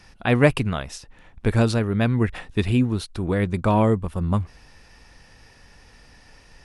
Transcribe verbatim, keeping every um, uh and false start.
I recognised, because I remembered that he was to wear the garb of a monk.